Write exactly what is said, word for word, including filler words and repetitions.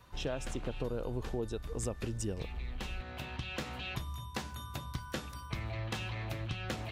части, которые выходят за пределы.